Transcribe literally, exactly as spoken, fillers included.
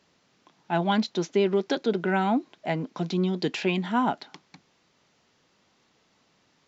I want to stay rooted to the ground and continue to train hard.